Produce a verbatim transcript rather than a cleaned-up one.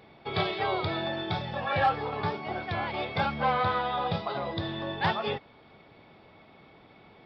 Ngayon,